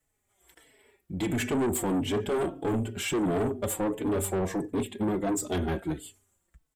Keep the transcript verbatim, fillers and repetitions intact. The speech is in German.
Die Bestimmung von Jitter und Shimmer erfolgt in der Forschung nicht immer ganz einheitlich.